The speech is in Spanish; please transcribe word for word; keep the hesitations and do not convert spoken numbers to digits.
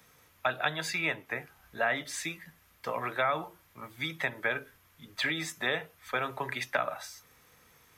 Al año siguiente, Leipzig, Torgau, Wittenberg y Dresde fueron conquistadas.